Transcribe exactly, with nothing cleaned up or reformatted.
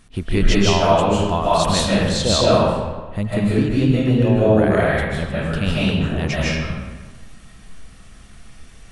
He pitched dollars off Smith himself, and conveniently all rags never came to measure.